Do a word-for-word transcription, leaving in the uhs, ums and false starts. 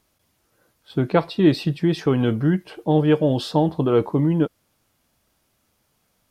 Ce quartier est situé sur une butte environ au centre de la commune.